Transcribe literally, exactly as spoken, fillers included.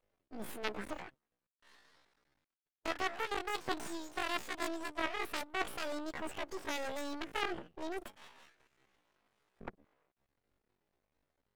Mais c'est n'importe quoi. Donc après, le mec qui dit jusqu'à la fin des minutes d'avant, ça boxe, elle est microscopique, elle est immortelle, limite.